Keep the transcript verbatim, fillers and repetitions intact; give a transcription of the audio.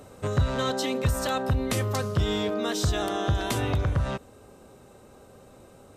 Nothing can stop me if I give my shine.